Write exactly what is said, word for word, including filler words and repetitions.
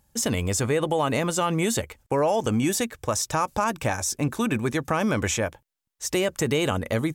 Listening is available on Amazon Music for all the music plus top podcasts included with your Prime membership. Stay up to date on everything